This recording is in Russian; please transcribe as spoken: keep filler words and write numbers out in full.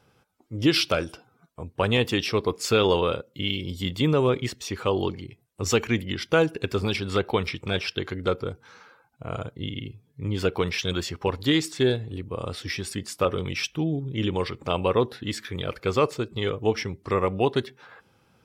Гештальт – понятие чего-то целого и единого из психологии. Закрыть гештальт – это значит закончить начатое когда-то и незаконченное до сих пор действие, либо осуществить старую мечту, или, может, наоборот, искренне отказаться от нее. В общем, проработать